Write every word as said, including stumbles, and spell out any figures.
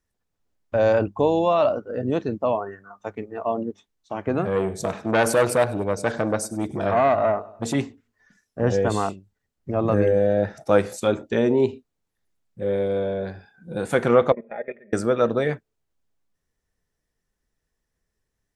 آه القوة نيوتن طبعا، يعني أنا فاكر إن هي أه نيوتن، صح كده؟ ايوه صح، ده سؤال سهل بسخن بس بيك معايا. أه أه. ماشي. قشطة يا معلم. ماشي. يلا بينا. آه طيب سؤال تاني. آه فاكر الرقم بتاع عجلة الجاذبية الأرضية؟